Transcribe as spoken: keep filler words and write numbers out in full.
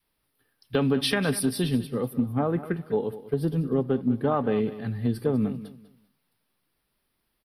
Dambadshana's decisions were often highly critical of President Robert Mugabe and his government.